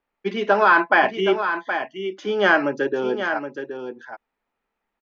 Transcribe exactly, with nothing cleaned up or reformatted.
วิธีตั้งร้านแปดที่ที่ที่งานมันจะเดินที่งานมันจะเดินครับ